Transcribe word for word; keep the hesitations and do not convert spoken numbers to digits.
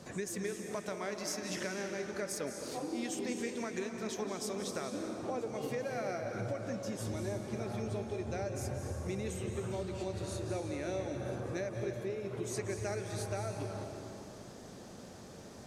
nesse mesmo patamar de se dedicar na, na educação. E isso tem feito uma grande transformação no Estado. Olha, uma feira importantíssima, né? Aqui nós vimos autoridades, ministros do Tribunal de Contas da União, né? Prefeitos, secretários de Estado,